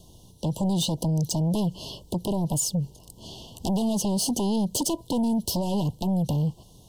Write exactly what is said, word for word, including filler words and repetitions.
보내주셨던 문자인데 못 들어봤습니다. 안녕하세요 수디. 티잡되는 두 아이 아빠입니다.